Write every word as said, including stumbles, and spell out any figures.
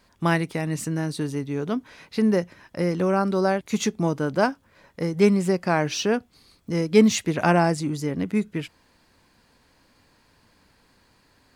malikanesinden söz ediyordum. Şimdi e, Lorandolar Küçük Moda'da e, denize karşı e, geniş bir arazi üzerine büyük bir